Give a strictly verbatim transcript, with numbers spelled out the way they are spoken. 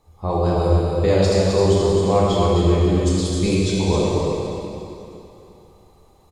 However, whereas the cost of smartphone will reduce the speech quality.